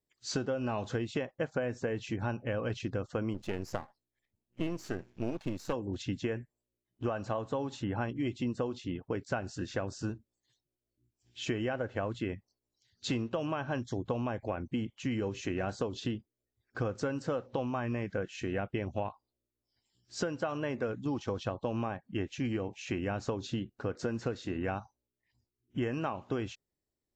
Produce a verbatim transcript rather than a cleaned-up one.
使得脑垂腺 F S H 和 L H 的分泌减少。因此，母体受乳期间，卵巢周期和月经周期会暂时消失。血压的调节，颈动脉和主动脉管壁具有血压受器，可侦测动脉内的血压变化。肾脏内的入球小动脉也具有血压受器，可侦测血压。眼脑对